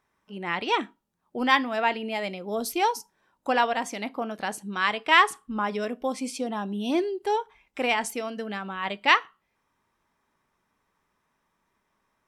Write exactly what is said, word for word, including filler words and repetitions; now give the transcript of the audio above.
una nueva línea de negocios, colaboraciones con otras marcas, mayor posicionamiento, creación de una marca.